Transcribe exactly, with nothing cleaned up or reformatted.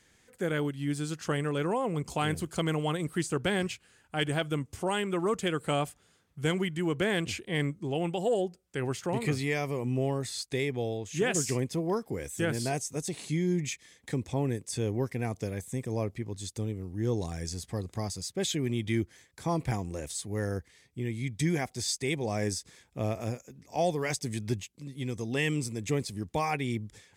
that I would use as a trainer later on. When clients yeah. would come in and want to increase their bench, I'd have them prime the rotator cuff. Then we do a bench, and lo and behold, they were stronger. Because you have a more stable shoulder yes. joint to work with. And, yes. and that's that's a huge component to working out that I think a lot of people just don't even realize as part of the process, especially when you do compound lifts where, you know, you do have to stabilize uh, uh, all the rest of the, you know, the limbs and the joints of your body